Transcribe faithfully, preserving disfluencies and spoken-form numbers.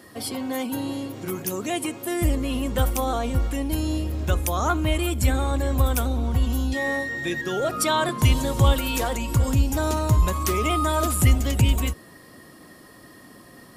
नहीं रूठोगे जितनी दफा उतनी दफा मेरी जान मनाउनी है वे दो चार दिन वाली यारी कोई ना मैं तेरे नाल जिंदगी